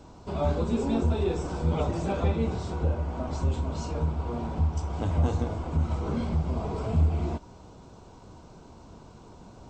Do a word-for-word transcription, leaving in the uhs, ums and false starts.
А, вот здесь место есть. Можно заходите сюда, там слышно всех.